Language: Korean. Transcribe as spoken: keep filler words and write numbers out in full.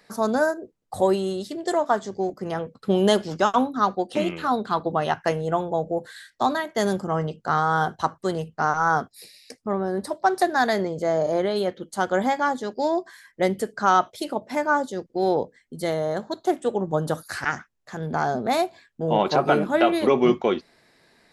서는 거의 힘들어가지고 그냥 동네 구경하고 음, 케이타운 가고 막 약간 이런 거고 떠날 때는 그러니까 바쁘니까 그러면 첫 번째 날에는 이제 엘에이에 도착을 해가지고 렌트카 픽업 해가지고 이제 호텔 쪽으로 먼저 가. 간 다음에 뭐 어, 거기 잠깐 나 헐리 물어볼 거 있,